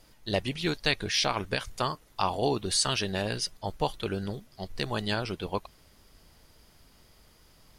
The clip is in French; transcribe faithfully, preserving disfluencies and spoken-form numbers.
La bibliothèque Charles-Bertin à Rhode-Saint-Genèse en porte le nom en témoignage de reconnaissance.